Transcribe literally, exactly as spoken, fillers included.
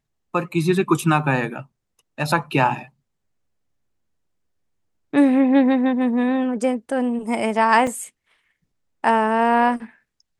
पर किसी से कुछ ना कहेगा। ऐसा क्या है? मुझे तो राज आ,